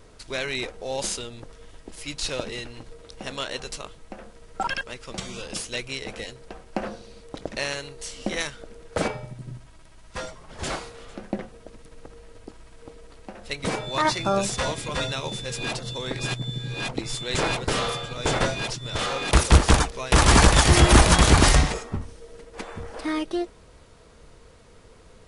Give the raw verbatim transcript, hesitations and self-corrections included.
very awesome feature in Hammer Editor. My computer is laggy again. And yeah. Thank you for watching. Uh-oh. This is all from me now for Hasmir Tutorials. Please rate, comment, subscribe, watch me out. Bye. Target.